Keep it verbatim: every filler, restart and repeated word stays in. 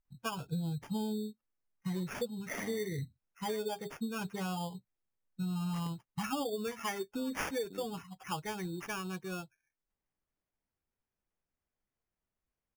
放呃葱，还有西红柿，还有那个青辣椒，嗯，然后我们还第一次跟我挑战了一下那个